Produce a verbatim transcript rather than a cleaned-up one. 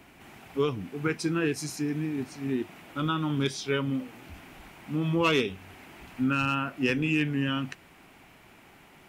Oh, Ubetina yesisi na na no mesre mu mu moye na ye ne yenu